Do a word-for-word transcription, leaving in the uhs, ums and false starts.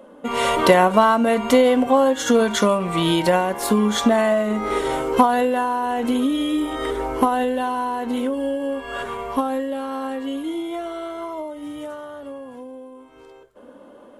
Der war mit dem Rollstuhl schon wieder zu schnell. Holladi, holladi, ho, holladi.